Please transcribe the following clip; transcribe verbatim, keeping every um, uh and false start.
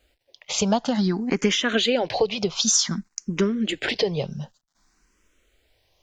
Ces matériaux étaient chargés en produits de fission, dont du plutonium.